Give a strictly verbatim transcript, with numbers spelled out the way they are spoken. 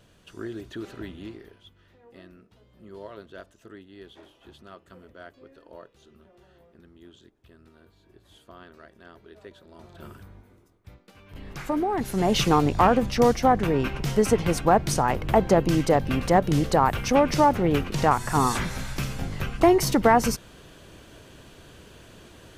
It's really two or three years. And New Orleans, after three years, is just now coming back with the arts and the, and the music, and it's, it's fine right now, but it takes a long time. For more information on the art of George Rodrigue, visit his website at w w w dot george rodrigue dot com. Thanks to Brazos